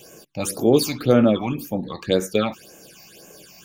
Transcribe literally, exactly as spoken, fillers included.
Das Große Kölner Rundfunkorchester